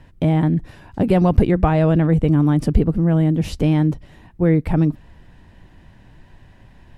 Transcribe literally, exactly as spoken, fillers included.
And again, we'll put your bio and everything online so people can really understand where you're coming from.